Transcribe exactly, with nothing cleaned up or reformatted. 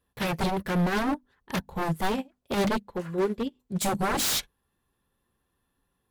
Catherine Kamau, Akothee, Eric Omondi, Njugush,